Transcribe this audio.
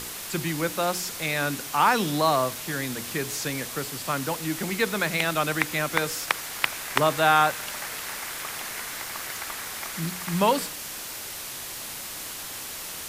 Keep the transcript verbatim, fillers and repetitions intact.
to be with us, and I love hearing the kids sing at Christmas time, don't you? Can we give them a hand on every campus? Love that. Most